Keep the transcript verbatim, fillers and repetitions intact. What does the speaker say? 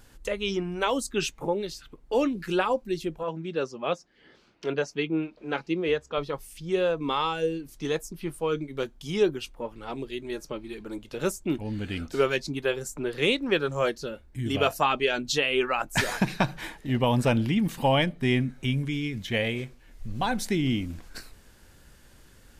Decke hinausgesprungen. Ich dachte, unglaublich, wir brauchen wieder sowas. Und deswegen, nachdem wir jetzt, glaube ich, auch viermal die letzten vier Folgen über Gier gesprochen haben, reden wir jetzt mal wieder über den Gitarristen. Unbedingt. Über welchen Gitarristen reden wir denn heute, über. lieber Fabian J. Ratzak? Über unseren lieben Freund, den Yngwie J. Malmsteen.